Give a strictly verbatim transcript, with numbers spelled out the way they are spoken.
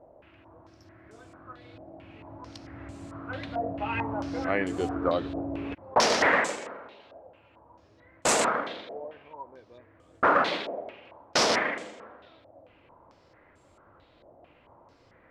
I ain't a good photographer.